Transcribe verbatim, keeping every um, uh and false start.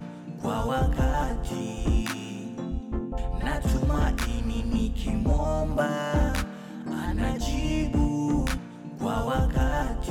kwa wakati. Natumaini nikimwomba anajibu kwa wakati.